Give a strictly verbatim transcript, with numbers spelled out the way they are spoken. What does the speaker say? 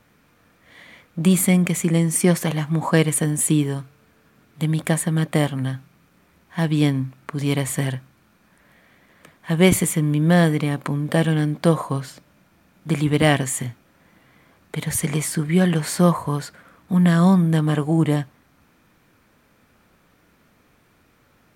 Dicen que silenciosas las mujeres han sido, de mi casa materna, a bien pudiera ser. A veces en mi madre apuntaron antojos de liberarse, pero se les subió a los ojos una honda amargura